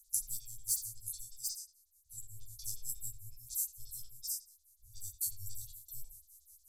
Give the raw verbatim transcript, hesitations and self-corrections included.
sumergidos, revoloteaban algunos pájaros de que México